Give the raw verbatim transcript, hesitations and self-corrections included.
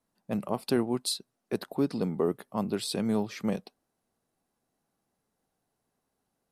and afterwards at Quedlinburg under Samuel Schmidt.